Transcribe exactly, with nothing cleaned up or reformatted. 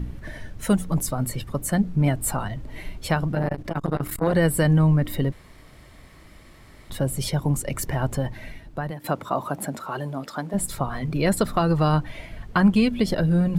fünfundzwanzig Prozent mehr zahlen. Ich habe darüber vor der Sendung mit Philipp, Versicherungsexperte bei der Verbraucherzentrale Nordrhein-Westfalen. Die erste Frage war, angeblich erhöhen